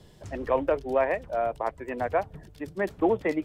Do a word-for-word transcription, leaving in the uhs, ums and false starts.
encounter हुआ है भारतीय सेना का, जिसमें दो सैनिक